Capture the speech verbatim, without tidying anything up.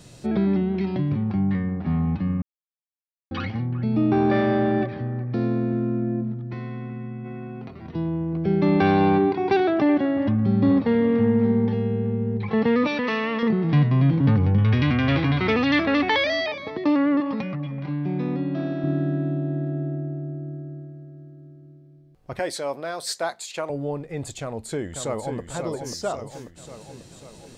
Okay, so I've now stacked channel one into channel two. Channel so two, on the pedal so itself, so, so, so, so, so,